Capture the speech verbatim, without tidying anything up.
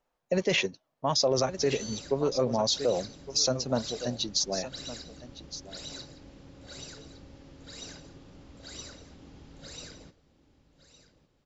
In addition, Marcel has acted in his brother Omar's film The Sentimental Engine Slayer.